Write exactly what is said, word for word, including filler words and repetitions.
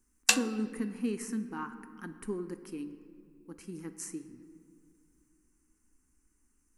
So Lucan hastened back and told the king what he had seen.